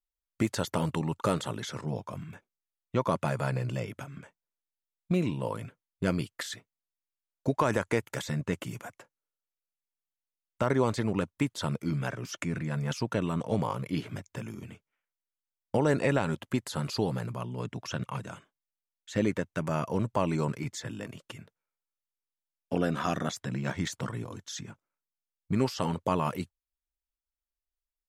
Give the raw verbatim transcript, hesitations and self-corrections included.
Pizzasta on tullut kansallisruokamme, jokapäiväinen leipämme. Milloin ja miksi? Kuka ja ketkä sen tekivät? Tarjoan sinulle pizzan ymmärryskirjan ja sukellan omaan ihmettelyyni. Olen elänyt pizzan Suomen valloituksen ajan. Selitettävää on paljon itsellenikin. Olen harrastelija historioitsija. Minussa on pala ik-